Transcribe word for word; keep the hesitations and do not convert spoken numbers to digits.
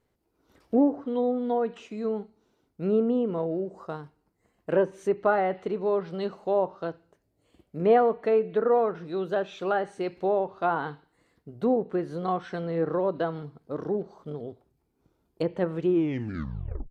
Ухнул ночью не мимо уха, рассыпая тревожный хохот. Мелкой дрожью зашлась эпоха, дуб, изношенный родом, рухнул. Это время.